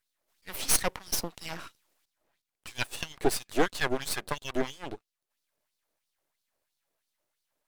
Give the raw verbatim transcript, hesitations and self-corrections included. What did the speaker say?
Le fils répond à son père. Tu affirmes que c'est Dieu qui a voulu cet ordre du monde?